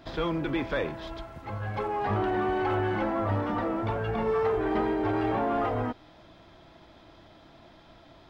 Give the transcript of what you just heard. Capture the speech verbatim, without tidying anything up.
soon to be faced.